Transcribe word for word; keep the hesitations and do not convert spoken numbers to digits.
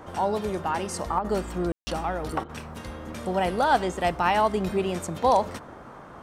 all over your body, so I'll go through a jar a week. But what I love is that I buy all the ingredients in bulk,